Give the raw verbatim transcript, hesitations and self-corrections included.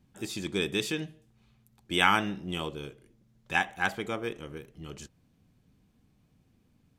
she's a good addition. Beyond, you know, the that aspect of it, of it, you know, just